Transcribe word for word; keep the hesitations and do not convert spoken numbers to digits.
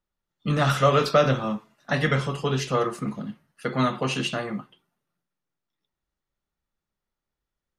این اخلاقت بده ها. اگه بخواد خودش تعارف میکنه. فکر کنم خوشش نیومد.